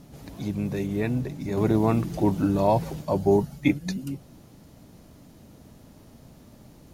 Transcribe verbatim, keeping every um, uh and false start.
In the end, everyone could laugh about it.